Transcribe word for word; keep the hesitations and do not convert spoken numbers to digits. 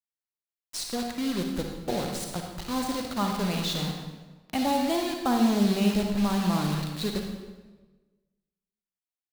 struck me with the force of positive confirmation, and I then finally made up my mind to the